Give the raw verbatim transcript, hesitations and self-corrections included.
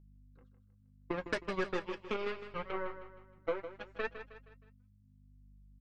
Piensa que yo te dije solo dos veces.